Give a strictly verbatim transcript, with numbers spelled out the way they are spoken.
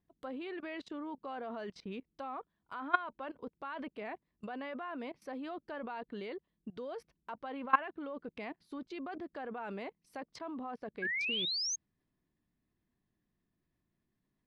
पहिल बेर शुरू कऽ रहल छी तँ अहाँ अपन उत्पादकेँ बनयबामे सहयोग करबाक लेल दोस्त आ परिवारक लोककेँ सूचीबद्ध करबामे सक्षम भऽ सकैत छी।